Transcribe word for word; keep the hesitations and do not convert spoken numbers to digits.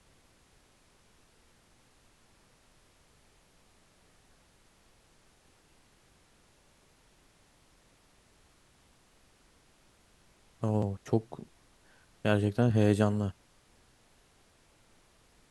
Oo, çok gerçekten heyecanlı.